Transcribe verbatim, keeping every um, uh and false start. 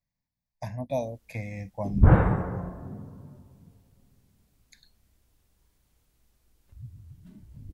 ¿Has notado que cuando